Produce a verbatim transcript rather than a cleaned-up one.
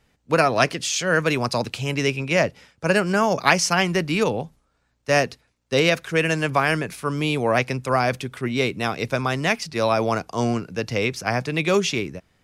Would I like it? Sure, everybody wants all the candy they can get. But I don't know. I signed the deal that they have created an environment for me where I can thrive to create. Now, if in my next deal I want to own the tapes, I have to negotiate that.